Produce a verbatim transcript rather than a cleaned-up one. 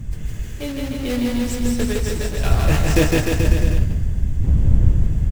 In, in, in specific